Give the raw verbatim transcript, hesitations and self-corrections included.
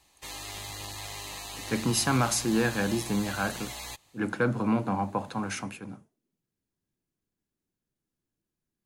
Les techniciens marseillais réalisent des miracles et le club remonte en remportant le championnat.